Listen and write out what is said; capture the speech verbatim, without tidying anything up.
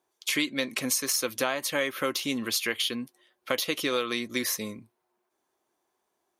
Treatment consists of dietary protein restriction, particularly leucine.